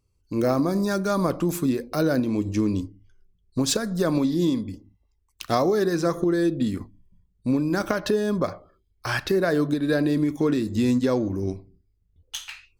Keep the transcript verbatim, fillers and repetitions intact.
ng'amannya g'amatuufu ye Allan Mujuni, musajja muyimbi, aweereza ku leediyo, munnakatemba ate era ayogerera n'emikolo egy'enjawulo.